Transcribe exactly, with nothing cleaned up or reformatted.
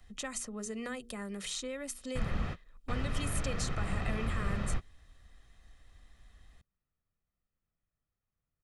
The dresser was a nightgown of sheerest linen, wonderfully stitched by her own hand.